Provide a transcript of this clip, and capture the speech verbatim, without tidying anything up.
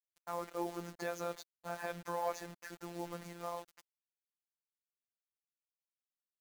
Out over the desert, I had brought him to the woman he loved.